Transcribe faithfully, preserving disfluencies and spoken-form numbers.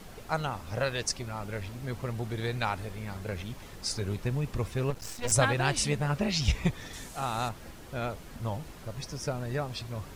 a na Hradeckém nádraží, mimochodem obě dvě nádherný nádraží, sledujte můj profil zavináč Svět nádraží. A, uh, no, chápeš to, co já nedělám všechno.